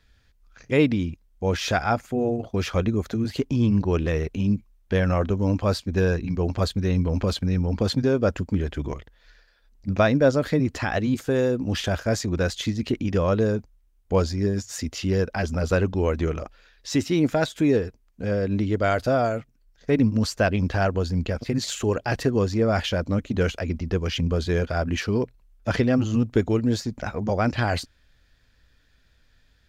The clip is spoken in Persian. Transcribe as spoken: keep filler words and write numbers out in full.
خیلی با شعف و خوشحالی گفته بود که این گله، این برناردو به اون پاس میده، این به اون پاس میده، این به اون پاس میده، این به اون پاس میده و توپ میره تو گل. و این به نظرم خیلی تعریف مشخصی بود از چیزی که ایدئال بازی سیتی از نظر گواردیولا. سیتی این فصل توی لیگ برتر خیلی مستقیم تر بازی میکرد، خیلی سرعت بازی وحشتناکی داشت اگه دیده باشین بازی قبلیشو، و خیلی هم زود به گل میرسید، واقعا ترس.